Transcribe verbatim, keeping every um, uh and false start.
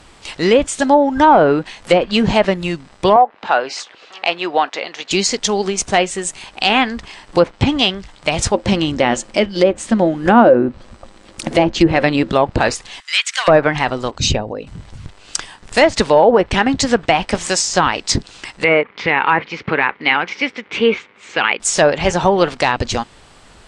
lets them all know that you have a new blog post and you want to introduce it to all these places. And with pinging, that's what pinging does. It lets them all know that you have a new blog post. Let's go over and have a look, shall we? First of all, we're coming to the back of the site that uh, I've just put up now. It's just a test site, so it has a whole lot of garbage on.